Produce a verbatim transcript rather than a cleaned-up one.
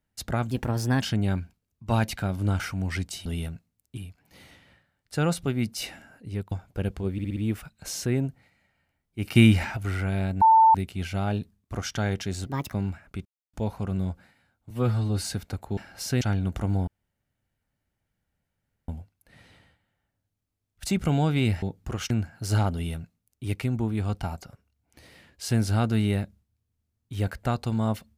справді про значення батька в нашому житті. І це розповідь, яку переповів син, який вже, на великий жаль, прощаючись з батьком під похорону, виголосив таку сильну промову. В цій промові син згадує, яким був його тато. Син згадує, як тато мав